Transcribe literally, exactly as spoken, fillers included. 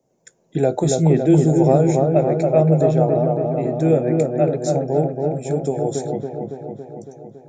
Il a cosigné deux ouvrages avec Arnaud Desjardins et deux avec Alexandru Jodorowsky.